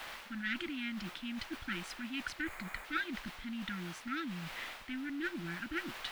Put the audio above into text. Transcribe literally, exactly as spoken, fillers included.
When Raggedy Andy came to the place where he expected to find the penny dolls lying, they were nowhere about.